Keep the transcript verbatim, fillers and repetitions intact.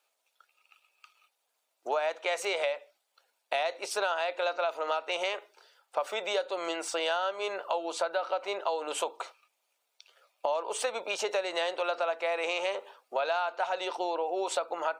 वो आयत कैसे है? आयत इस तरह है कि अल्लाह ताला फरमाते हैं फफिदियतुम मिन सियामिन औ सदक़तिन औ नुसुक, और उससे भी पीछे चले जाएं तो अल्लाह ताला कह रहे हैं वला तहलिकू रुऊसकुम